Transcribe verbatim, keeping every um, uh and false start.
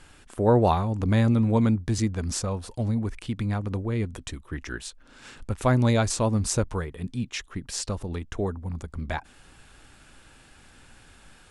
For a while, the man and woman busied themselves only with keeping out of the way of the two creatures, but finally I saw them separate and each creep stealthily toward one of the combatants.